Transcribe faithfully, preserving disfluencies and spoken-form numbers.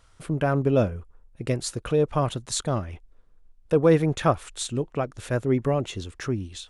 from down below, against the clear part of the sky. Their waving tufts looked like the feathery branches of trees.